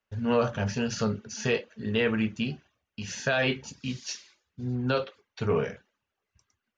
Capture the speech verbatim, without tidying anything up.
Las nuevas canciones son "Celebrity" y "Say It's Not True".